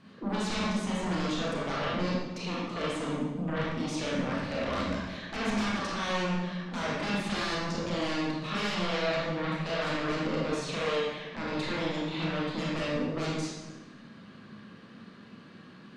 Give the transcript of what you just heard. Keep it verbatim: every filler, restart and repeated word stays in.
Wisconsin Financial Development take place in northeastern North Carolina. I was at the time a good friend and pioneer of the North Carolina REIT industry. Um, attorney Henry Camden went